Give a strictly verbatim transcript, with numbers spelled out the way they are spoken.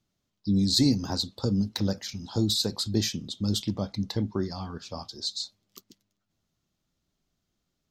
The museum has a permanent collection and hosts exhibitions, mostly by contemporary Irish artists.